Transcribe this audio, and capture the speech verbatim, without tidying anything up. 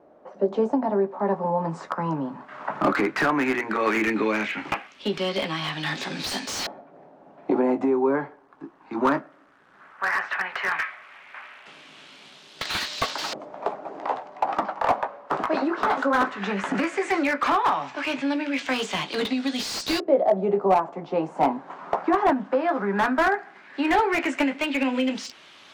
But Jason got a report of a woman screaming. Okay, tell me he didn't go, he didn't go after him. He did, and I haven't heard from him since. You have any idea where he went? Warehouse twenty-two. Wait, you can't go after Jason. This isn't your call. Okay, then let me rephrase that. It would be really stupid of you to go after Jason. You had him bailed, remember? You know Rick is going to think you're going to lead him... St-